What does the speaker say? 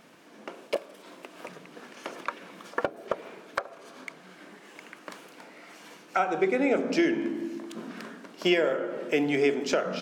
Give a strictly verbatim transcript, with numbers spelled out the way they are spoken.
At the beginning of June, here in Newhaven Church,